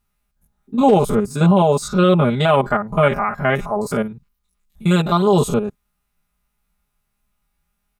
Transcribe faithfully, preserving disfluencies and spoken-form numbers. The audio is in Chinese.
落水之后，车门要赶快打开逃生，因为当落水